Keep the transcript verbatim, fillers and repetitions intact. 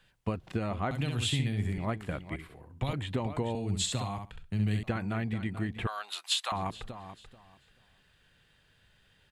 But uh, I've never seen anything like that before. Bugs don't go and stop and make ninety degree turns and stop.